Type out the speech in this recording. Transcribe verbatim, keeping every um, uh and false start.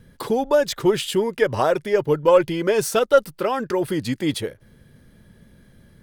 ખૂબ જ ખુશ છું કે ભારતીય ફૂટબોલ ટીમે સતત ત્રણ ટ્રોફી જીતી છે.